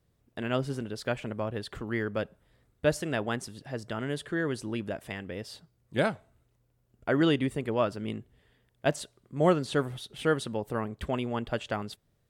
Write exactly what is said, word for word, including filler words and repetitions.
and I know this isn't a discussion about his career, but best thing that Wentz has done in his career was leave that fan base. Yeah. I really do think it was. I mean, that's more than service, serviceable throwing twenty-one touchdowns